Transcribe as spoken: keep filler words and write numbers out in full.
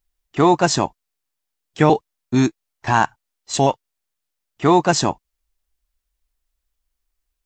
教科書。教、う、か、しょ。教科書。